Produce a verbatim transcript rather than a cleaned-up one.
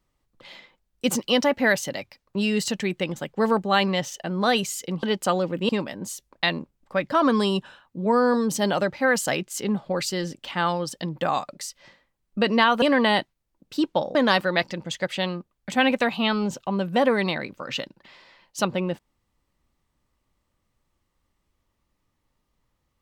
It's an antiparasitic used to treat things like river blindness and lice, and it's all over the humans, and quite commonly, worms and other parasites in horses, cows, and dogs. But now the internet, people in ivermectin prescription are trying to get their hands on the veterinary version, something the